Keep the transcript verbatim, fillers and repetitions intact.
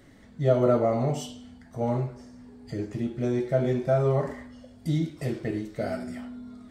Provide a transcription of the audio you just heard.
Y ahora vamos con el triple de calentador y el pericardio.